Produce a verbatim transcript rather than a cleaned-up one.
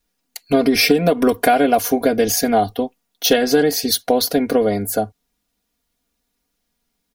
Non riuscendo a bloccare la fuga del Senato, Cesare si sposta in Provenza.